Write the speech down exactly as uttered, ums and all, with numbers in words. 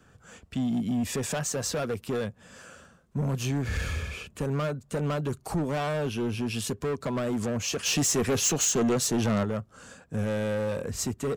Puis il fait face à ça avec, euh, mon Dieu, tellement, tellement de courage. Je ne sais pas comment ils vont chercher ces ressources-là, ces gens-là. Euh, c'était